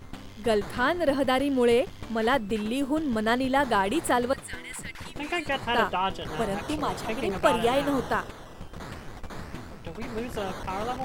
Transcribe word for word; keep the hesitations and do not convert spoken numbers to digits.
गलखान रहदारीमुळे मला दिल्लीहून मनालीला गाडी चालवत जाण्यासाठी परंतु माझ्याकडे पर्याय नव्हता.